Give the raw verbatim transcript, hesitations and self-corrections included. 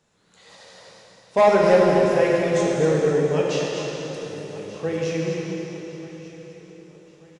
Father in heaven, I thank you so very, very much. I praise you.